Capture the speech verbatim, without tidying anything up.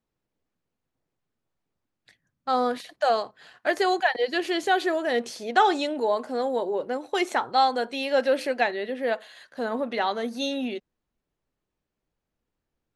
嗯，是的，而且我感觉就是像是我感觉提到英国，可能我我能会想到的第一个就是感觉就是可能会比较的阴雨